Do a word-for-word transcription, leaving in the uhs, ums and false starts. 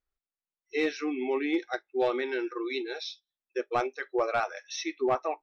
És un molí actualment en ruïnes, de planta quadrada, situat al